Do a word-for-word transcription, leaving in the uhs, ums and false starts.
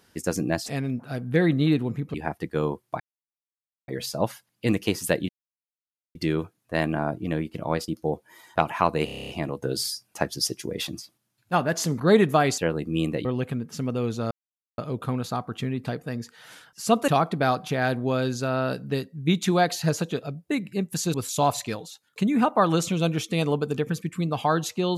It doesn't necessarily. And uh, very needed when people. You have to go by yourself. In the cases that you do, then, uh, you know, you can always people about how they handle those types of situations. No, that's some great advice. Necessarily mean that we're looking at some of those uh, OCONUS opportunity type things. Something talked about, Chad, was uh, that V two X has such a, a big emphasis with soft skills. Can you help our listeners understand a little bit the difference between the hard skills